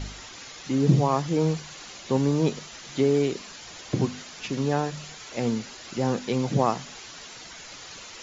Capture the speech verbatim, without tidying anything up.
Li Hua-heng, Dominic J. Puccinia, and Liang Eng-hua.